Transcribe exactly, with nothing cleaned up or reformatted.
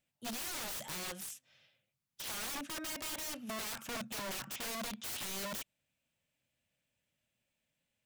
years of caring for my body, not from, and not trying to change